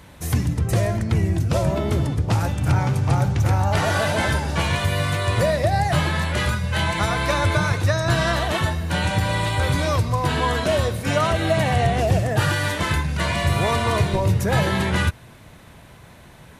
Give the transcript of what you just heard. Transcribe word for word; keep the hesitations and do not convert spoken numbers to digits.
Tell me